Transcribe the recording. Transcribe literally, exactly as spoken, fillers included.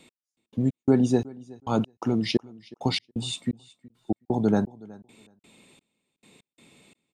Mutualisateur a donc l'objet de la prochaine discussion au cours de l'année.